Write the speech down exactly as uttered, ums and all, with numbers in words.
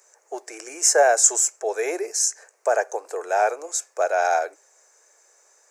utiliza sus poderes para controlarnos, para